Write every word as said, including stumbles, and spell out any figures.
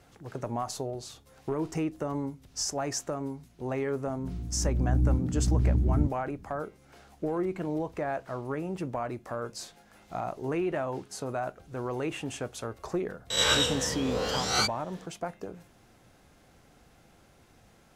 Look at the muscles, rotate them, slice them, layer them, segment them. Just look at one body part, or you can look at a range of body parts uh, laid out so that the relationships are clear. You can see top to bottom perspective,